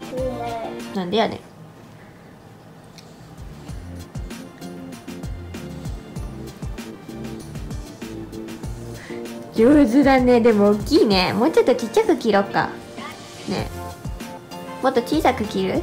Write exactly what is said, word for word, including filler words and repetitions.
なんでやねん。上手だね。でも大きいね。もうちょっとちっちゃく切ろうかね。もっと小さく切る？